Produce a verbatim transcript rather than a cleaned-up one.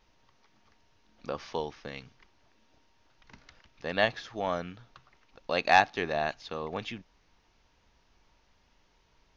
the full thing. The next one, like after that, so once you